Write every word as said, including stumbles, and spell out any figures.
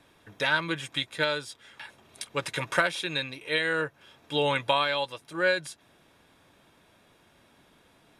damaged because with the compression and the air blowing by all the threads,